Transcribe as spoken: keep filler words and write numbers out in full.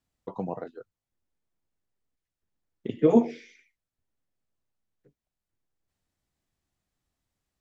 como relleno. ¿Y tú?